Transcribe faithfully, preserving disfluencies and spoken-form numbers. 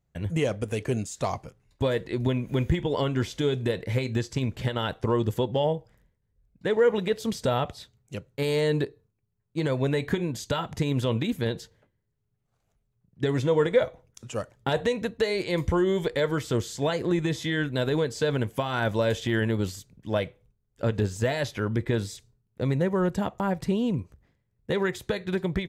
Yeah, but they couldn't stop it. But when when people understood that, hey, this team cannot throw the football, they were able to get some stops. Yep. And, you know, when they couldn't stop teams on defense, there was nowhere to go. That's right. I think that they improve ever so slightly this year. Now, they went seven and five last year, and it was like a disaster because, I mean, they were a top five team. They were expected to compete